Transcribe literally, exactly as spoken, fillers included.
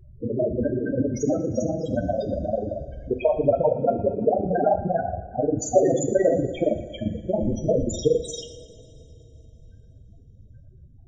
We talk about all that, but right now, I would say it's the way of the church, and the point is what it says.